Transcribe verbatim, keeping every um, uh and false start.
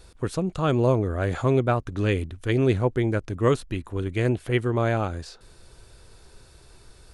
For some time longer I hung about the glade, vainly hoping that the grosbeak would again favor my eyes.